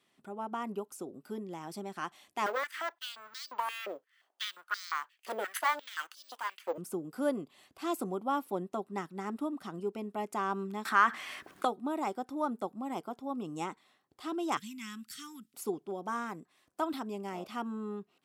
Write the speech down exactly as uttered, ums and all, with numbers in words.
เพราะว่าบ้านยกสูงขึ้นแล้วใช่ไหมคะแต่ว่าถ้าเป็นบ้านเดิมต่ำกว่าถนนสร้างหนาวที่มีการถมสูงขึ้นถ้าสมมุติว่าฝนตกหนักน้ำท่วมขังอยู่เป็นประจำนะคะตกเมื่อไหร่ก็ท่วมตกเมื่อไหร่ก็ท่วมอย่างเงี้ยถ้าไม่อยากให้น้ำเข้าสู่ตัวบ้านต้องทำยังไงท